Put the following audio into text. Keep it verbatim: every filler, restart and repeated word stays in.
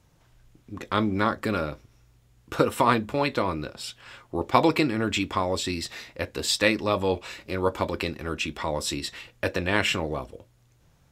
I'm not going to put a fine point on this. Republican energy policies at the state level and Republican energy policies at the national level.